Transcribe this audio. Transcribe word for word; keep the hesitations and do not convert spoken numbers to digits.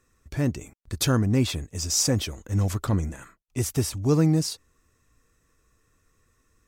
Pending, determination is essential in overcoming them. It's this willingness